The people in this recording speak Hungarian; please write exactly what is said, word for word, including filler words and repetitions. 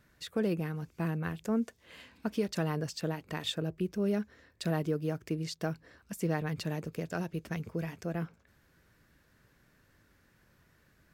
és kollégámat, Pál Mártont, aki a Család az Család társalapítója, családjogi aktivista, a Szivárvány Családokért Alapítvány kurátora.